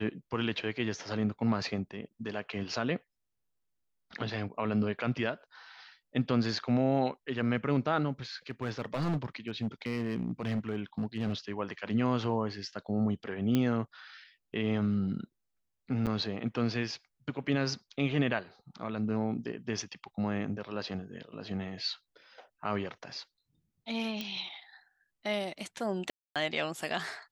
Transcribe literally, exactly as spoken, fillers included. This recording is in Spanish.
eh, por el hecho de que ella está saliendo con más gente de la que él sale, o sea, hablando de cantidad. Entonces, como ella me preguntaba, no, pues, ¿qué puede estar pasando? Porque yo siento que, por ejemplo, él como que ya no está igual de cariñoso, a veces está como muy prevenido, em, no sé. Entonces, ¿tú qué opinas en general, hablando de, de ese tipo como de, de relaciones, de relaciones abiertas? Eh, eh, es todo un tema, diríamos acá.